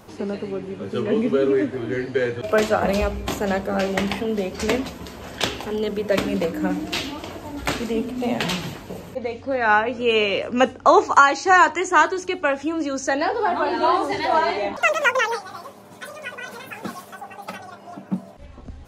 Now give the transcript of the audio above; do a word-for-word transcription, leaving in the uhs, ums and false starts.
सना तो बहुत ऊपर जा रहे हैं आप सना का वॉशरूम देखने, हमने अभी तक नहीं देखा, देखते हैं। देखो यार ये मत ओफ आशा आते साथ उसके परफ्यूम्स यूज करना तुम्हारे